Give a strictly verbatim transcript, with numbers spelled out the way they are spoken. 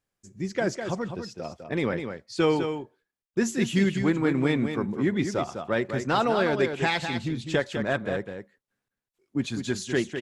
these guys, these guys covered, covered this stuff. stuff. Anyway, anyway so, so this is this a huge win-win-win for Ubisoft, Ubisoft, right? Because right? not, not only are they cashing huge checks from Epic, Epic which is which just straight, straight